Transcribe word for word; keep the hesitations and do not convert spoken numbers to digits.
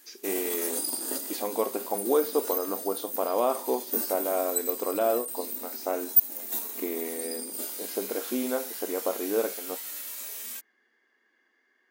eh, si son cortes con hueso, poner los huesos para abajo, se sala del otro lado con una sal que es entre fina, que sería parrillera, que no